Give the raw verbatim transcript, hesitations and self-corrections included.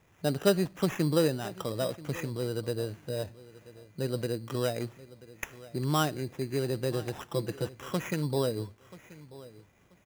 Now because it's pushing blue in that colour, that was pushing blue with a bit of, uh, little bit of grey, you might need to give it a bit of a scrub, because pushing blue